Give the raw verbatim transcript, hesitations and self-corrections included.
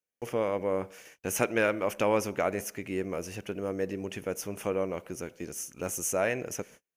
aber das hat mir auf Dauer so gar nichts gegeben. Also ich habe dann immer mehr die Motivation verloren und auch gesagt, nee, das lass es sein. Es hat